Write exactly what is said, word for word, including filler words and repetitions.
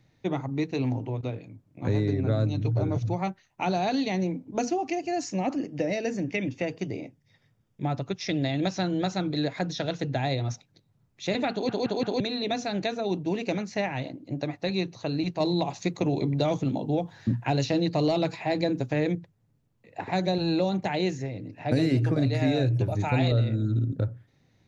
يبقى حبيت الموضوع ده، يعني انا احب اي ان الدنيا بعد. تبقى مفتوحه على الاقل يعني. بس هو كده كده الصناعات الابداعيه لازم تعمل فيها كده يعني. ما اعتقدش ان يعني مثلا مثلا بال- حد شغال في الدعايه مثلا، مش هينفع تقول تقول تقول تقول اعمل لي مثلا كذا وادولي كمان ساعه. يعني انت محتاج تخليه يطلع فكره وابداعه في الموضوع علشان يطلع لك حاجه، انت فاهم، حاجه اللي هو انت عايزها، يعني الحاجه اي اللي تبقى يكون ليها كرييتيف، تبقى فعاله يطلع يعني. ال...